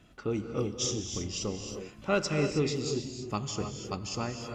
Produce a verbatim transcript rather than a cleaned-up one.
可以二次回收。它的材质特性是防水、防摔、